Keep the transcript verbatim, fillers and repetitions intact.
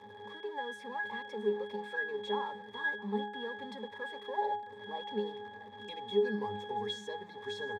including those who aren't actively looking for a new job, but might be open to the perfect role, like me. In a given month, over seventy percent of